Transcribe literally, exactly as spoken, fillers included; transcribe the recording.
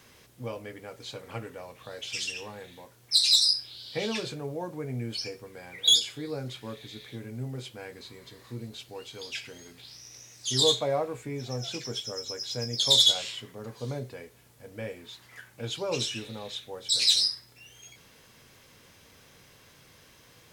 well, maybe not the seven hundred dollars price of the Orion book. Haenel is an award-winning newspaperman, and his freelance work has appeared in numerous magazines, including Sports Illustrated. He wrote biographies on superstars like Sandy Koufax, Roberto Clemente, and Mays, as well as juvenile sports fiction.